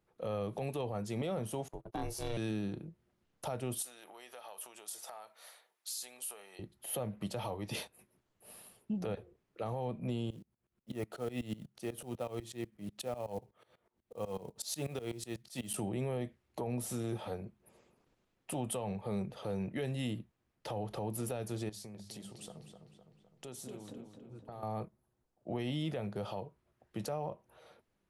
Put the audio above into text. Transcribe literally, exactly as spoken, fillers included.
呃工作环境没有很舒服，但是它就是唯一的好处就是它薪水算比较好一点，嗯、对，然后你也可以接触到一些比较呃新的一些技术，因为公司很注重、很很愿意投投资在这些新的技术上，这是它唯一两个好比较